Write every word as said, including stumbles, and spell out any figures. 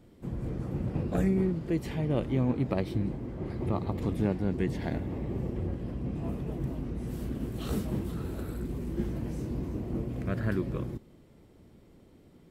哎，被拆了，要用一百星。对啊，阿婆之家真的被拆了。啊，太鲁阁。